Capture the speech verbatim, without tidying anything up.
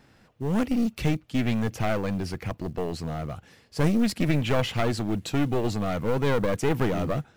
Why did he keep giving the tail-enders a couple of balls and over? So he was giving Josh Hazlewood two balls and over, or thereabouts, every over,